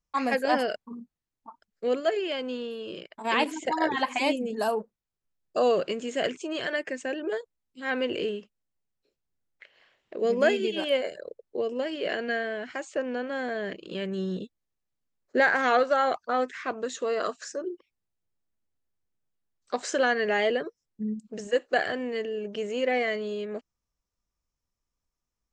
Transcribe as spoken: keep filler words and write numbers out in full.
اعمل حاجة سقف. والله يعني. انا عايزه انتي اطمن على حياتي في سألتيني الاول. اه انتي سألتيني انا كسلمى هعمل ايه. والله. قولي لي بقى. والله انا حاسة ان انا يعني لا عاوزة اقعد حبة شوية افصل افصل عن العالم. مم. بالذات بقى ان الجزيرة يعني